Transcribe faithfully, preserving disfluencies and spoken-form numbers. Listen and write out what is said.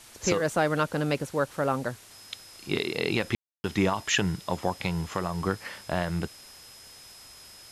P R S I so, were not going to make us work for longer. Yeah, yeah, people have the option of working for longer, um, but